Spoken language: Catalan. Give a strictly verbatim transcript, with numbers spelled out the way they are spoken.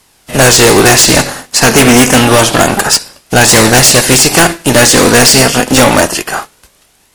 La geodèsia s'ha dividit en dues branques: la geodèsia física i la geodèsia geomètrica.